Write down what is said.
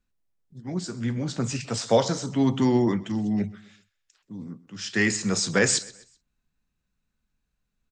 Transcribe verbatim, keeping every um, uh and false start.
Wie muss, wie muss man sich das vorstellen? Also du, du, du, du, du stehst in das West